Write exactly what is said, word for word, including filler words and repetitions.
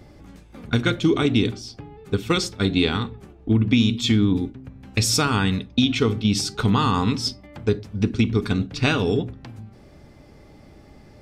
I've got two ideas. The first idea would be to assign each of these commands that the people can tell